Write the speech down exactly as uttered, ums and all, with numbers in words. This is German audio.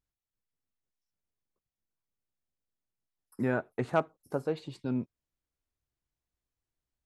Ja, ich habe tatsächlich einen